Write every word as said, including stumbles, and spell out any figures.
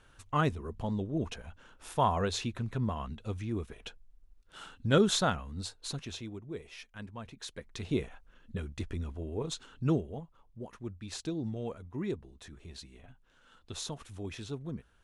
either upon the water, far as he can command a view of it. No sounds such as he would wish and might expect to hear, no dipping of oars, nor, what would be still more agreeable to his ear, the soft voices of women.